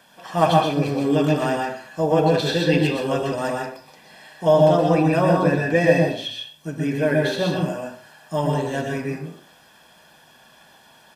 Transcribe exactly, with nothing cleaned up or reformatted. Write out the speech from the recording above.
hospital will look like, or what the cities will look like. Although we know that beds would be very similar, only there'll be